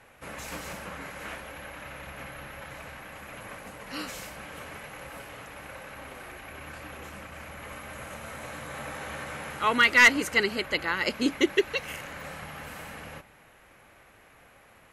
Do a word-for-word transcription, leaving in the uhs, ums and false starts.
Oh my God, he's gonna hit the guy.